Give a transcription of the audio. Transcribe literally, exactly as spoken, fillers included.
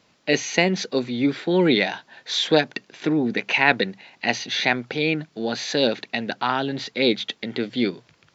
A sense of euphoria swept through the cabin as champagne was served and the islands edged into view.